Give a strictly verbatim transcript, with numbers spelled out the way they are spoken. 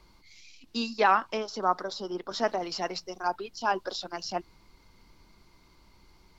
y ya eh, se va a proceder pues, a realizar este RAPIDS al personal sanitario.